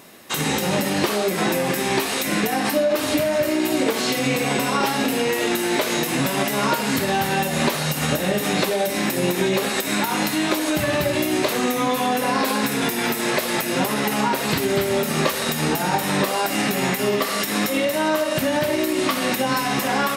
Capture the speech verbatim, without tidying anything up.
That's okay, shake my hand, I'm not sad, and just maybe I'm too late for all I do, and I'm not sure, like my candle in a place that I